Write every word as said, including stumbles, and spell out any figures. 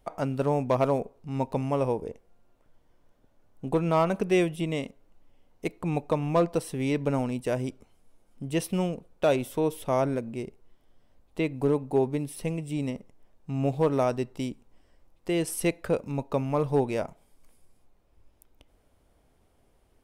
अंदरों बाहरों मुकम्मल होवे। गुरु नानक देव जी ने एक मुकम्मल तस्वीर बनानी चाहिए जिसनों ढाई सौ साल लगे तो गुरु गोबिंद सिंह जी ने मोहर ला दी तो सिख मुकम्मल हो गया।